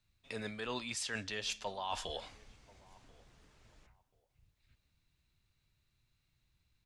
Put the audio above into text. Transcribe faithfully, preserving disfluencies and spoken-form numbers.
In the Middle Eastern dish falafel.